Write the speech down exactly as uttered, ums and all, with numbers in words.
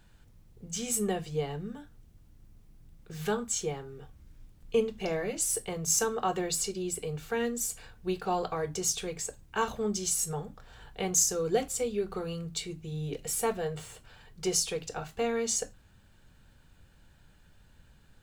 dix-neuvième, vingtième. In Paris and some other cities in France, we call our districts arrondissements. And so let's say you're going to the seventh district of Paris.